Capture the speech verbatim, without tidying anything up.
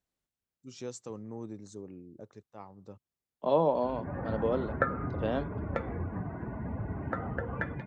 مش يا اسطى، والنودلز والاكل بتاعهم ده. اه اه، ما انا بقول لك، انت فاهم.